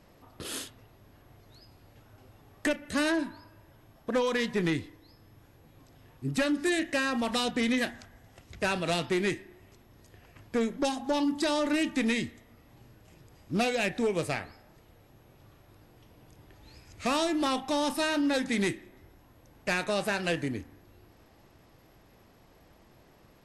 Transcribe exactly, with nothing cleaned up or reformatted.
kết tha pro đi chứ đi dân tí ca mà đo tí ní ca mà đo tí ní từ bỏ bong cho rít chứ đi nơi ai tua vào sản hơi màu co sang nơi tí ní ca co sang nơi tí ní